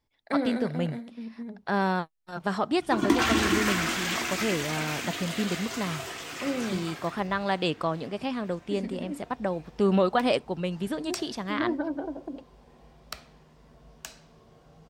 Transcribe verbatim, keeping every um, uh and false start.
Họ Ừ, tin ừ, tưởng ừ, mình. ừ, ừ, ừ. Ờ, và họ biết rằng với một con người như mình thì họ có thể ờ, đặt niềm tin đến mức nào. Ừ. Thì có khả năng là để có những cái khách hàng đầu tiên thì em sẽ bắt đầu từ mối quan hệ của mình, ví dụ như chị chẳng hạn.